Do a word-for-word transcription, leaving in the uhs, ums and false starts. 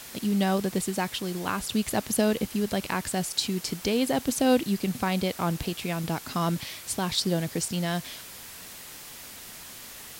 let you know that this is actually last week's episode. If you would like access to today's episode, you can find it on patreon.com slash Sedona Christina.